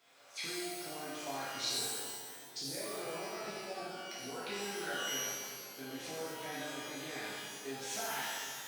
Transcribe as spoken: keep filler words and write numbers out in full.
three point five percent. Today, there are more people working in America than before the pandemic began. In fact,